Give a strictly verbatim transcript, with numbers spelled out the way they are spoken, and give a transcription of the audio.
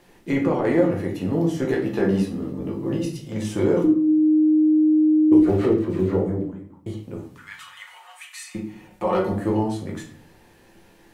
Et par ailleurs, effectivement, ce capitalisme monopoliste, il se heurte au peuple d'aujourd'hui. Il ne peut plus être librement fixé par la concurrence, mais